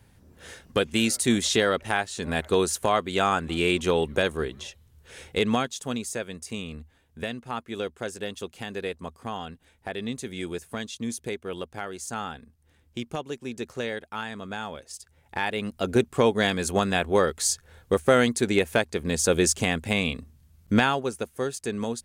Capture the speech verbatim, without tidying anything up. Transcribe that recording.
But these two share a passion that goes far beyond the age-old beverage. In March twenty seventeen, then-popular presidential candidate Macron had an interview with French newspaper Le Parisien. He publicly declared, "I am a Maoist," adding, "A good program is one that works," referring to the effectiveness of his campaign. Mao was the first and most